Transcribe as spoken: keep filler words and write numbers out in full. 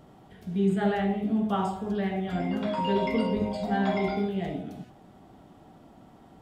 Visa लैनी हूँ, passport लैनी आ रही हूँ, बिल्कुल भी मैं बिल्कुल नहीं आई हूँ।